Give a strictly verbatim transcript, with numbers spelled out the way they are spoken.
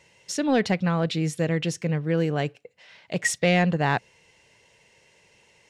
similar technologies that are just going to really like expand that.